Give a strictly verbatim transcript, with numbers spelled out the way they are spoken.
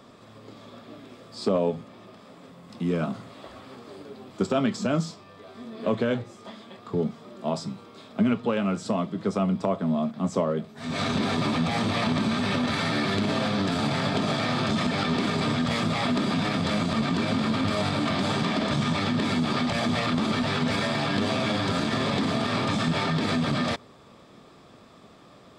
So, yeah. Does that make sense? Okay. Cool. Awesome. I'm gonna play another song because I've been talking a lot. I'm sorry.